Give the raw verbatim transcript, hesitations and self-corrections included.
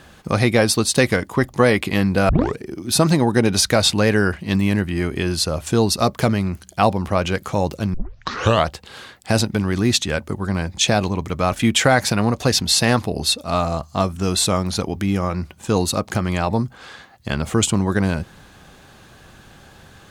Well, hey, guys, let's take a quick break. And uh, something we're going to discuss later in the interview is uh, Phil's upcoming album project called Uncut. Hasn't been released yet, but we're going to chat a little bit about a few tracks. And I want to play some samples uh, of those songs that will be on Phil's upcoming album. And the first one we're going to